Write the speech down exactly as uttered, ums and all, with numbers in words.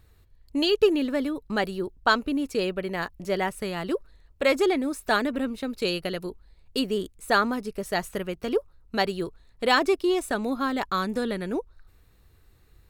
నీటి నిల్వలు మరియు పంపిణీ చేయబడిన జలాశయాలు ప్రజలను స్థానభ్రంశం చేయగలవు, ఇది సామాజిక శాస్త్రవేత్తలు మరియు రాజకీయ సమూహాల ఆందోళనను.